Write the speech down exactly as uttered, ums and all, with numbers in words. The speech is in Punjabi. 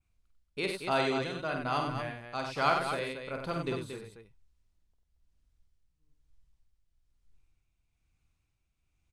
ਇਸ ਆਯੋਜਨ ਦਾ ਨਾਮ ਹੈ ਆਸ਼ਾੜਸਯ ਪ੍ਰਥਮ ਦਿਵਸੇ।